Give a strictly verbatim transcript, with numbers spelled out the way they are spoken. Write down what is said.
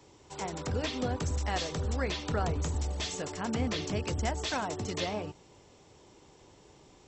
and good looks at a great price. So come in and take a test drive today.